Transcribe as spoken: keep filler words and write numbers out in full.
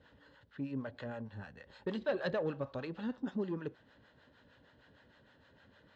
في مكان هذا. بالنسبة للأداء والبطارية فالهاتف محمول يملك